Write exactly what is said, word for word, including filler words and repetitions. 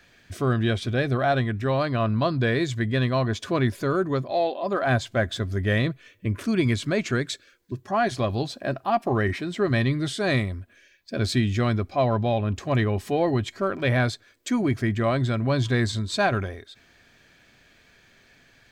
confirmed yesterday they're adding a drawing on Mondays beginning August twenty-third with all other aspects of the game, including its matrix, with prize levels and operations remaining the same. Tennessee joined the Powerball in twenty oh four, which currently has two weekly drawings on Wednesdays and Saturdays.